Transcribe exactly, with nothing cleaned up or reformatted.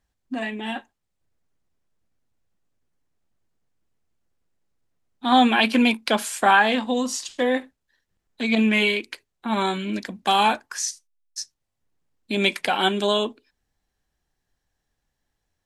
Dai, Matt. Um, I can make a fry holster. I can make um like a box. You can make like an envelope.